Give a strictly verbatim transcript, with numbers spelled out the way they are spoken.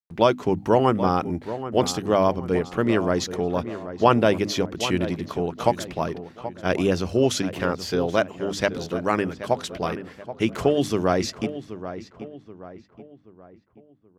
A bloke called Brian Martin Brian wants Martin to grow up and be a premier race caller. One day gets the opportunity to call a Cox Plate. Uh, he has a horse that he can't sell. That horse happens to run in a Cox Plate. He calls the race. He calls the race. Calls the race. Calls the race.